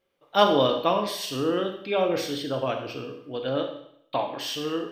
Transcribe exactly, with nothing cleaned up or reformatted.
按我当时第二个实习的话，就是我的导师